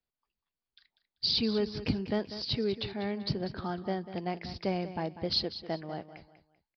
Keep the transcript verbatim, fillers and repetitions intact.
She was convinced to return to the convent the next day by Bishop Fenwick.